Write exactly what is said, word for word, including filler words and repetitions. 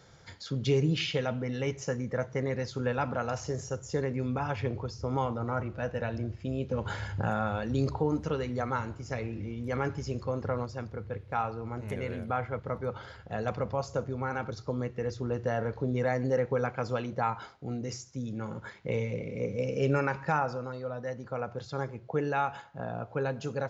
suggerisce la bellezza di trattenere sulle labbra la sensazione di un bacio in questo modo, no? Ripetere all'infinito uh, l'incontro degli amanti, sai, gli amanti si incontrano sempre per caso, mantenere il bacio è proprio eh, la proposta più umana per scommettere sulle terre, quindi rendere quella casualità un destino, e, e, e non a caso, no? Io la dedico alla persona che quella, uh, quella geografia